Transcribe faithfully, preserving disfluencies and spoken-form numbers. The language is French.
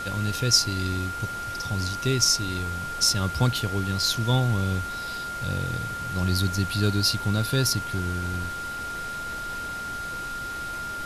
En effet, c'est pour, pour transiter, c'est un point qui revient souvent euh, euh, dans les autres épisodes aussi qu'on a fait, c'est que